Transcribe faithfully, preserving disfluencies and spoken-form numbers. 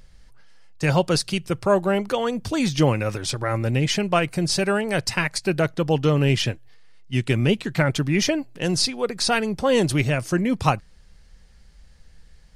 To help us keep the program going, please join others around the nation by considering a tax-deductible donation. You can make your contribution and see what exciting plans we have for new podcasts.